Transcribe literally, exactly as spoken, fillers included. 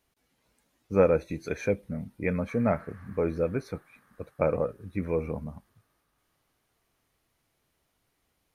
Zaraz ci coś szepnę, jeno się nachyl, boś za wysoki — odparła dziwożona.